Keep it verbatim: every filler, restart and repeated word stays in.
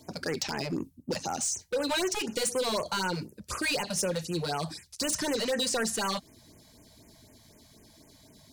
have a great time with us. But we wanted to take this little um, pre-episode, if you will, to just kind of introduce ourselves.